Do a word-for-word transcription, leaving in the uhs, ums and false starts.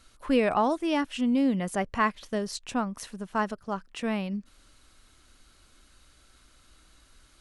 queer all the afternoon as I packed those trunks for the five o'clock train.